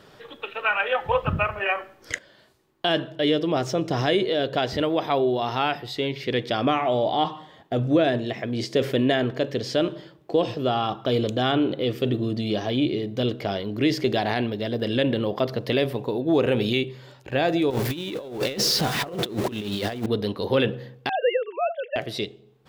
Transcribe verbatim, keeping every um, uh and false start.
isku tashadaan ayaan ku dardaarmayaan aad ayaad u mahadsan tahay kaasina waxa uu ahaa Xuseen Shire Jaamac oo ah abwaan la xamiista fanaan ka tirsan kooxda qayladaan ee fadhigoodu yahay dalka Ingiriiska gaar ahaan magaalada London oo qadka telefoonka ugu waramayay Radio V O S xarunta uu ku leeyahay wadanka Holland aad ayaad u mahadsan tahay Xuseen